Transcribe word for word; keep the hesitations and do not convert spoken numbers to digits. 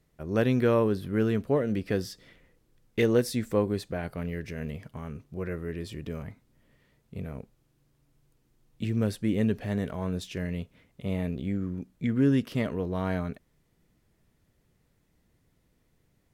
Letting go is really important because it lets you focus back on your journey, on whatever it is you're doing. You know, you must be independent on this journey, and you you really can't rely on